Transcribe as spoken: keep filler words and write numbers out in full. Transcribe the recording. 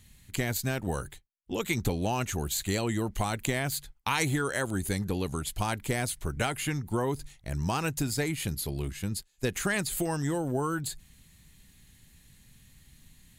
Podcast Network. Looking to launch or scale your podcast? I Hear Everything delivers podcast production, growth, and monetization solutions that transform your words